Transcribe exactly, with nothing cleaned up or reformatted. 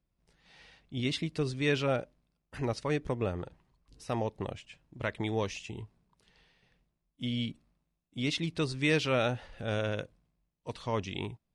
I jeśli to zwierzę na swoje problemy, samotność, brak miłości i jeśli to zwierzę e, odchodzi,